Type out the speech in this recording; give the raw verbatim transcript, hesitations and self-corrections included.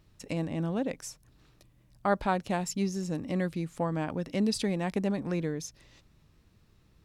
and analytics. Our podcast uses an interview format with industry and academic leaders